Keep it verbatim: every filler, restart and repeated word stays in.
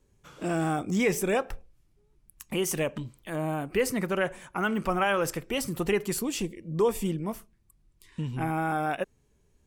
Есть рэп. Есть рэп. Песня, которая... Она мне понравилась как песня. Тот редкий случай до фильмов. Mm-hmm.